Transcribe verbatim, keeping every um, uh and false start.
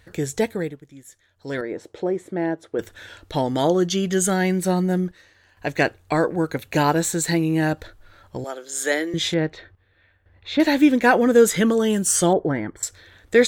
is decorated with these hilarious placemats with palmology designs on them. I've got artwork of goddesses hanging up, a lot of Zen shit. Shit, I've even got one of those Himalayan salt lamps. They're